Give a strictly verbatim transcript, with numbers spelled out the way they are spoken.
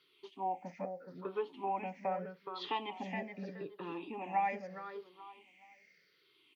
bewustwording van schending van uh, human rights.